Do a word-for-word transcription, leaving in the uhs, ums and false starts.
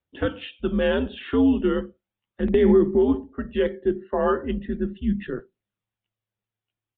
touched the man's shoulder, and they were both projected far into the future.